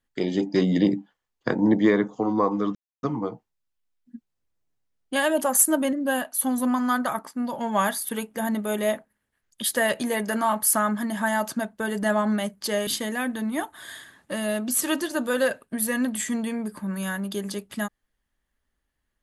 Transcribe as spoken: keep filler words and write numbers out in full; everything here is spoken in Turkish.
Gelecekle ilgili kendini bir yere konumlandırdın mı? Ya evet, aslında benim de son zamanlarda aklımda o var. Sürekli hani böyle işte ileride ne yapsam, hani hayatım hep böyle devam mı edeceği şeyler dönüyor. Ee, bir süredir de böyle üzerine düşündüğüm bir konu, yani gelecek plan.